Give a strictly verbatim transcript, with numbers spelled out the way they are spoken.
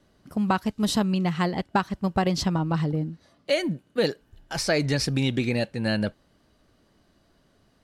kung bakit mo siya minahal at bakit mo pa rin siya mamahalin. And, well, aside dyan sa binibigyan natin na, na